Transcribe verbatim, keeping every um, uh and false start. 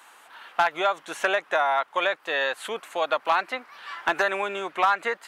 Like you have to select, uh, collect a suit for the planting, and then when you plant it,